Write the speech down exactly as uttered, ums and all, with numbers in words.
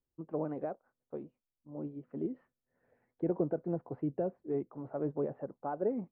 No te lo voy a negar, estoy muy feliz. Quiero contarte unas cositas. Eh, como sabes, voy a ser padre.